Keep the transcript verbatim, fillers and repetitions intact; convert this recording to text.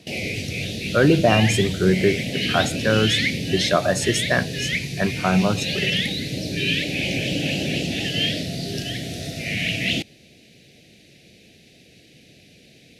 Early bands included the Pastels, the Shop Assistants, and Primal Scream.